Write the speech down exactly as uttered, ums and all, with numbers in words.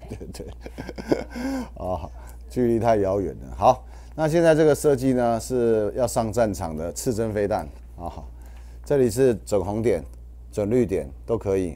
对对，啊，距离太遥远了。好，那现在这个设计呢是要上战场的刺针飞弹啊，这里是准红点、准绿点都可以